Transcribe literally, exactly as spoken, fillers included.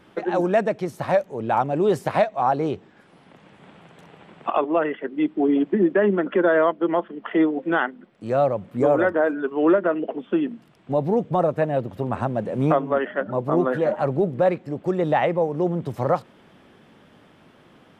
اولادك يستحقوا اللي عملوه، يستحقوا عليه. الله يخليك، ودايما كده يا رب مصر بخير وبنعم يا رب يا رب بولادها المخلصين. مبروك مره ثانيه يا دكتور محمد امين. الله يخليك. مبروك. الله يخليك. ارجوك بارك لكل اللعيبه وقول لهم انتوا فرحتوا